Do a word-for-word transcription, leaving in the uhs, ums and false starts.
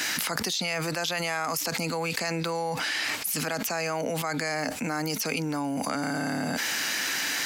Faktycznie wydarzenia ostatniego weekendu zwracają uwagę na nieco inną